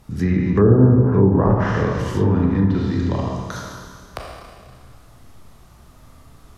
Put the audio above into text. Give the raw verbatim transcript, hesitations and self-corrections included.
The Burn O Raksha flowing into the loch.